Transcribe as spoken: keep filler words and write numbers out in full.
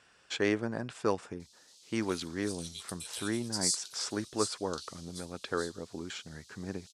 Shaven and filthy, he was reeling from three nights' sleepless work on the Military Revolutionary Committee.